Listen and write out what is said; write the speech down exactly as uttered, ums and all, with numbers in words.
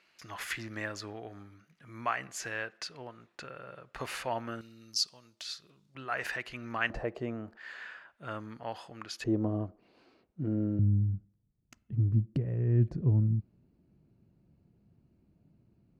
noch viel mehr so um Mindset und äh, Performance und Lifehacking, Mindhacking, ähm, auch um das Thema mh, irgendwie Geld und